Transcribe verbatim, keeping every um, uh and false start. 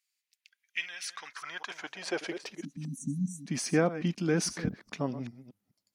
Innes komponierte für diese fiktiven Scenes, die sehr Beatlesque klangen.